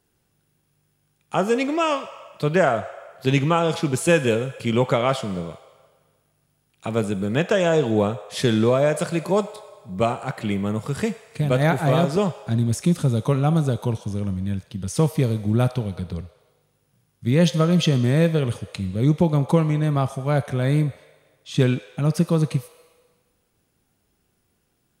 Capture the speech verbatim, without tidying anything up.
אז זה נגמר, אתה יודע, זה נגמר איכשהו בסדר, כי לא קרה שום דבר. אבל זה באמת היה אירוע שלא היה צריך לקרות באקלים הנוכחי, כן, בתקופה היה, הזו. היה, אני מסכים איתך, זה הכל, למה זה הכל חוזר למנהלת? כי בסוף היא הרגולטור הגדול. ויש דברים שהם מעבר לחוקים, והיו פה גם כל מיני מאחורי הקלעים של, אני לא רוצה לקרוא לזה כיף,